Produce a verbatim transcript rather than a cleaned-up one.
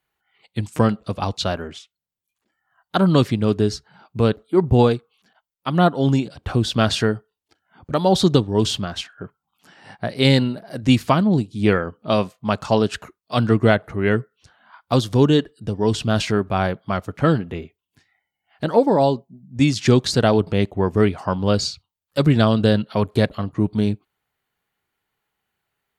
in front of outsiders. I don't know if you know this, but your boy, I'm not only a Toastmaster, but I'm also the roast master. In the final year of my college undergrad career, I was voted the roast master by my fraternity. And overall, these jokes that I would make were very harmless. Every now and then, I would get on GroupMe